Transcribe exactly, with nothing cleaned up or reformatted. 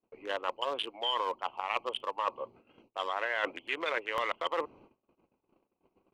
η αναπόδοση μόνο καθαρά των στρωμάτων, τα βαρέα αντικείμενα και όλα αυτά πρέπει